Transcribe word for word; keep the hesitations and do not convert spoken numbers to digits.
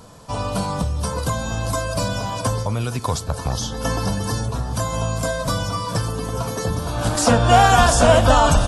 Ο μελωδικός σταθμός. Ξεπέρασε τα